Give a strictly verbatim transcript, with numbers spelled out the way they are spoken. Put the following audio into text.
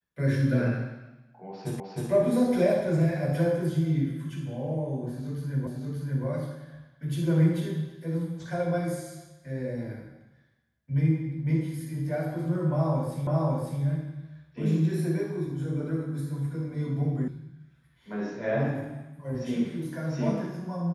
para ajudar. Com cer com Os próprios certeza. atletas, né, atletas de futebol, esses outros negócios, antigamente eram os cara mais, eh, meio meio que, entre aspas, normal, assim mal, assim, né. Hoje em Sim. dia você vê que os jogador estão ficando meio bomber Mas é, meio sim, fortinho, que os caras sim. botam eles numa